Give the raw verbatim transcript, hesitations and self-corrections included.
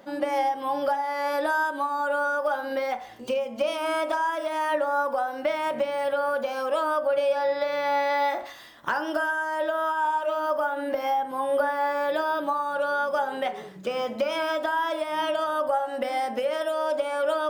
곰배 몽가라 모로 곰배 디디다 예로 곰배 베로 데로 구리열레 안갈로 아로 곰배 몽가라 모로 곰배 디디다 예로 곰배 베로 데로